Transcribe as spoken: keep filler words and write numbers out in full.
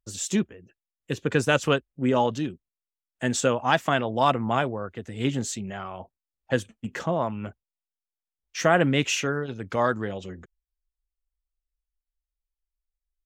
stupid. It's because that's what we all do. And so I find a lot of my work at the agency now has become try to make sure the guardrails are good.